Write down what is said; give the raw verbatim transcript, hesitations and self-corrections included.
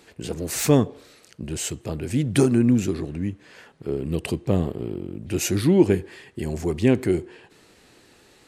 Nous avons faim de ce pain de vie. Donne-nous aujourd'hui euh, notre pain euh, de ce jour. Et, et on voit bien que